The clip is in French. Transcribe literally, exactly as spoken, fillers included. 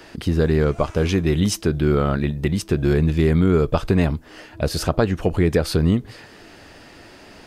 qu'ils allaient partager des listes de, des listes de N V M E partenaires. Ce ne sera pas du propriétaire Sony.